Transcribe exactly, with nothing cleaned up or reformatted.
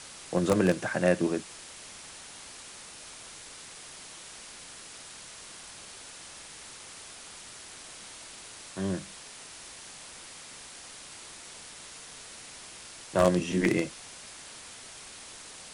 ونظام الامتحانات وكده. امم اه، مش جي بي ايه.